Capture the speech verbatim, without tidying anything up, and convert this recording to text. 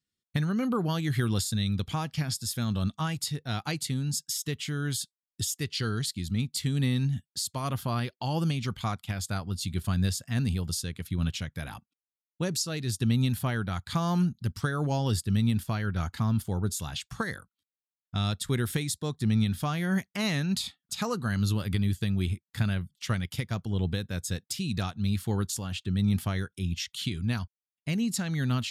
And remember, while you're here listening, the podcast is found on iTunes, Stitchers, Stitcher, excuse me, TuneIn, Spotify, all the major podcast outlets. You can find this and the Heal the Sick if you want to check that out. Website is dominion fire dot com. The prayer wall is dominion fire dot com forward slash prayer. Uh, Twitter, Facebook, Dominion Fire, and Telegram is like a new thing we kind of trying to kick up a little bit. That's at t.me forward slash Dominion Fire HQ. Now, anytime you're not